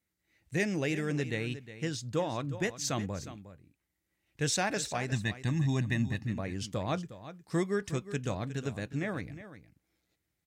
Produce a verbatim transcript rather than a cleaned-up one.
Then later in the day, his dog bit somebody. To satisfy the victim who had been bitten by his dog, Kruger took the dog to the veterinarian.